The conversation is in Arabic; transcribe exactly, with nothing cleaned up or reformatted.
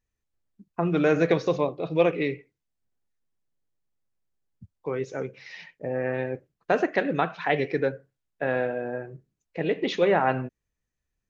الحمد لله. ازيك يا مصطفى؟ انت اخبارك ايه؟ كويس قوي. آه كنت عايز اتكلم معاك في حاجه كده. آه كلمني شويه